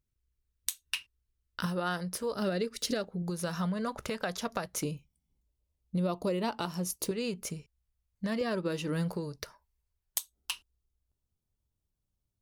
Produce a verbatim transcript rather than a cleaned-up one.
Abantu abarikukira kuguza hamwe n'okuteeka chapati nibakorera aha situriiti nari aha rubaju rw'enguuto.